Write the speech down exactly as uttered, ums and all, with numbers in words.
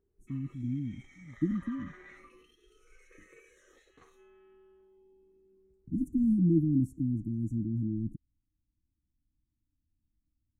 Let's go ahead and move on to scores, guys, and go ahead and wrap it.